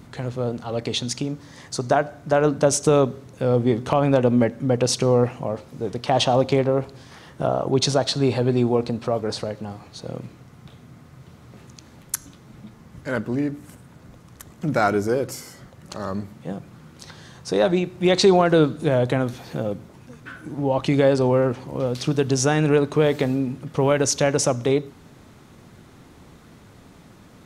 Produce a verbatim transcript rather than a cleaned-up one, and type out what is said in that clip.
kind of an allocation scheme. So that, that that's the, uh, we're calling that a met meta store, or the, the cache allocator, uh, which is actually heavily work in progress right now. So. And I believe that is it. Um, yeah. So yeah, we, we actually wanted to uh, kind of uh, walk you guys over uh, through the design real quick and provide a status update.